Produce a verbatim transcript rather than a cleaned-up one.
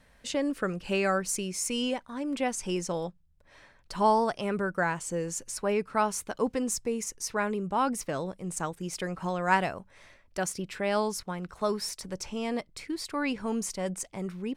From K R C C, I'm Jess Hazel. Tall amber grasses sway across the open space surrounding Boggsville in southeastern Colorado. Dusty trails wind close to the tan two-story homesteads and reap